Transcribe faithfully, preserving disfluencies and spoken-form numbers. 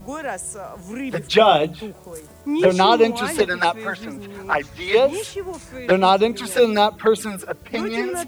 The judge, they're not interested in that person's ideas. They're not interested in that person's opinions.